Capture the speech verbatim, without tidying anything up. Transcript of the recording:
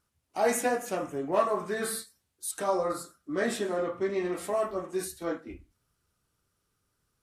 I said something. One of these scholars mentioned an opinion in front of this twenty.